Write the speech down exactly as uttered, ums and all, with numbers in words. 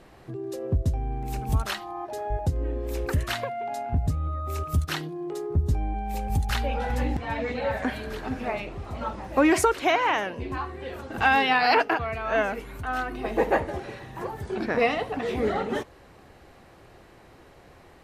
Okay. Oh, you're so tan. Uh, yeah. uh, uh, okay. Okay. Good. Okay.